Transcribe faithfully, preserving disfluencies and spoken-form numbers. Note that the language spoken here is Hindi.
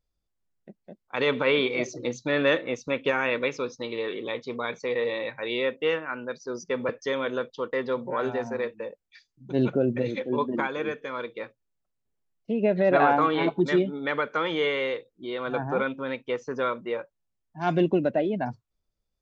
अरे भाई इस इसमें न- इसमें क्या है भाई सोचने के लिए। इलायची बाहर से हरी रहती है, अंदर से उसके बच्चे मतलब छोटे जो बॉल जैसे हाँ, रहते बिल्कुल हैं बिल्कुल वो काले बिल्कुल। रहते हैं और क्या। ठीक है फिर, मैं आ, बताऊं ये आप मैं पूछिए। मैं बताऊं ये ये मतलब हाँ हाँ। तुरंत मैंने कैसे जवाब दिया। हाँ बिल्कुल, बताइए ना।